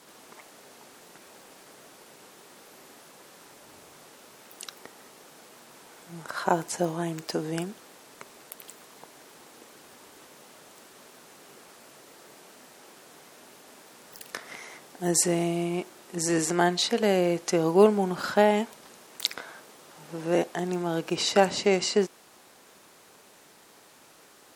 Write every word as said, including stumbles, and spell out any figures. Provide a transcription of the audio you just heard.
אחר צהריים טובים. אז זה זמן של תרגול מונחה, ואני מרגישה שיש